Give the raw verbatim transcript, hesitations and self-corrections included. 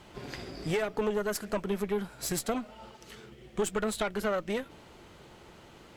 ये आपको मिल जाता है इसका company fitted system, push button start के साथ आती है।